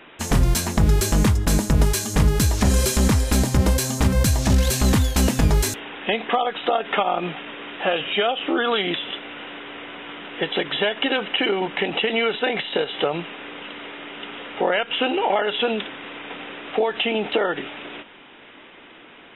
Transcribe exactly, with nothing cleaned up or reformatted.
Ink Products dot com has just released its Executive two Continuous Ink System for Epson Artisan fourteen thirty.